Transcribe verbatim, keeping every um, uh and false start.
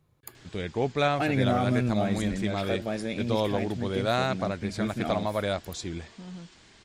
de copla, o sea que la verdad que estamos muy encima de, de todos los grupos de edad para que sea una fiesta lo más variada posible. Uh-huh.